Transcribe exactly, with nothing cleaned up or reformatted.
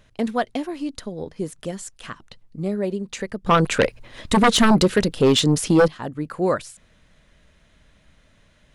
And whatever he told, his guests capped, narrating trick upon trick, to which on different occasions he had had recourse.